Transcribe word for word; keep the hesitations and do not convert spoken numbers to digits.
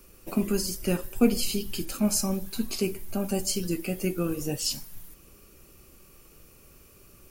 Un compositeur prolifique qui transcende toutes les tentatives de catégorisation.